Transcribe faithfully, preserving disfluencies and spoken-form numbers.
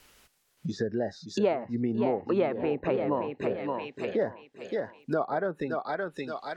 You said less. You said yeah. You mean yeah. more? Yeah, yeah. being paid yeah. more. Paid yeah. more. Yeah. Yeah. No, I don't think. No, I don't think. No, I